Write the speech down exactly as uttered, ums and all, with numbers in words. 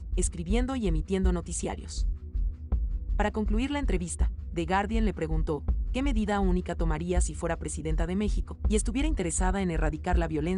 escribiendo y emitiendo noticiarios. Para concluir la entrevista, The Guardian le preguntó qué medida única tomaría si fuera presidenta de México y estuviera interesada en erradicar la violencia